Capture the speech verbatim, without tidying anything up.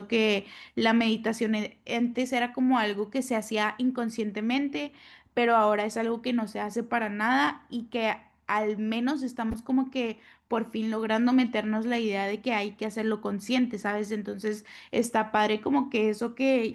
que la meditación e- antes era como algo que se hacía inconscientemente, pero ahora es algo que no se hace para nada y que al menos estamos como que por fin logrando meternos la idea de que hay que hacerlo consciente, ¿sabes? Entonces está padre como que eso que